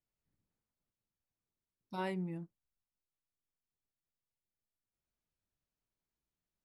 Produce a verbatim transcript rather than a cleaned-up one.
Saymıyor.